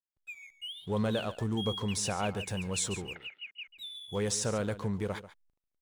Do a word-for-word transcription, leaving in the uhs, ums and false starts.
وملأ قلوبكم سعادة وسرور، ويسر لكم برحمته